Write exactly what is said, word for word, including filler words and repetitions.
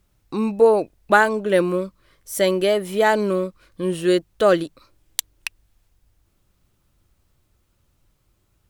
Mbokpanglemu senge vianu nzue toli.